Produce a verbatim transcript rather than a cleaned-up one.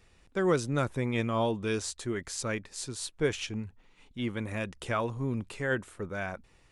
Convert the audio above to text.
There was nothing in all this to excite suspicion, even had Calhoun cared for that.